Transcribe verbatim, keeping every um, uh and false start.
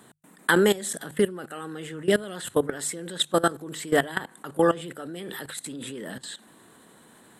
A més, afirma que la majoria de les poblacions es poden considerar ecològicament extingides.